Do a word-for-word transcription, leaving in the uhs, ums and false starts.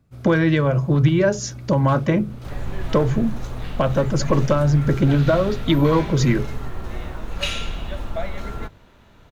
Puede llevar judías, tomate, tofu, patatas cortadas en pequeños dados y huevo cocido.